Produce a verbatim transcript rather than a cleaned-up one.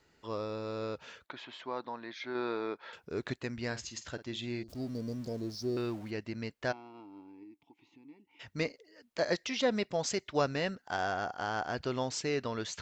heu, que ce soit dans les jeux, heu, que tu aimes bien, style stratégie et tout, mais même dans les jeux où il y a des méta heu, professionnels. Mais, tu as tu jamais pensé toi-même à à à te lancer dans le